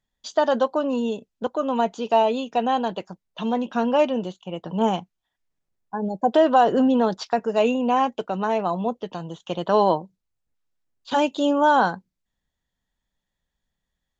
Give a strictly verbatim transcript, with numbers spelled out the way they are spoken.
したらどこに、どこの街がいいかななんてかたまに考えるんですけれどね。あの、例えば海の近くがいいなとか前は思ってたんですけれど、最近は